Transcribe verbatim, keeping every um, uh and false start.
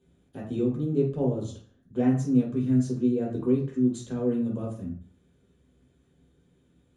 At the opening they paused, glancing apprehensively at the great roots towering above them.